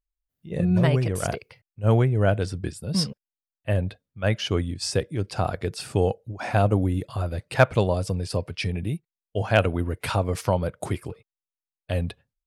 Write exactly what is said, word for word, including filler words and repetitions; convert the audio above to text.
Yeah, know make where it you're stick. At. Know where you're at as a business mm. and make sure you've set your targets for how do we either capitalize on this opportunity or how do we recover from it quickly. And